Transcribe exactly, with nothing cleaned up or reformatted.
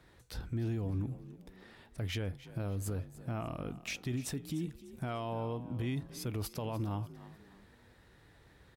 milionů. Takže ze čtyřiceti by se dostala na